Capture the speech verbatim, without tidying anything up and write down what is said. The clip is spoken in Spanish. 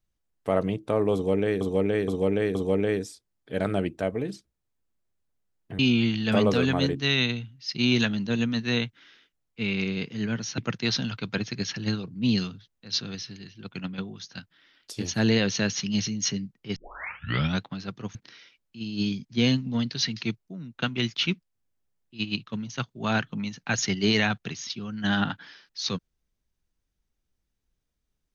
Para mí todos los goles, los goles, los goles, los goles eran habitables en Y todos los del Madrid. lamentablemente, sí, lamentablemente eh, el Barça hay partidos en los que parece que sale dormido. Eso a veces es lo que no me gusta. Que Sí, sale, o sea, sin ese incen- es- ah, con esa prof y llegan momentos en que pum, cambia el chip y comienza a jugar, comienza, acelera, presiona,